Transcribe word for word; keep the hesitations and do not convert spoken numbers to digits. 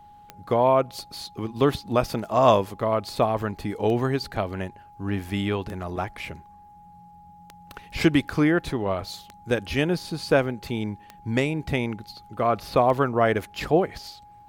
God's lesson of God's sovereignty over his covenant revealed in election. It should be clear to us that Genesis seventeen maintains God's sovereign right of choice